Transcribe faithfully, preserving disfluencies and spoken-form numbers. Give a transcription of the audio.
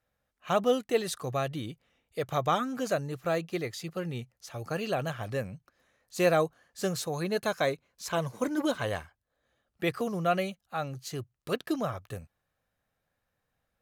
हाबोल टेलिस्क'पआ दि एफाबां गोजाननिफ्राय गेलेक्सिफोरनि सावगारि लानो हादों, जेराव जों सौहैनो थाखाय सानहरनोबो हाया, बेखौ नुनानै आं जोबोद गोमोहाबदों!